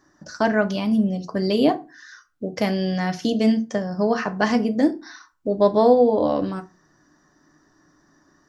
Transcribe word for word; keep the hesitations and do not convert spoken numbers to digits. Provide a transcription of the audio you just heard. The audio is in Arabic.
اتخرج يعني من الكلية، وكان في بنت هو حبها جدا، وباباه ما